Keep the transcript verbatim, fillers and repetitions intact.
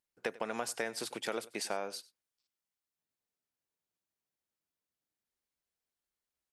te pone más tenso escuchar las pisadas.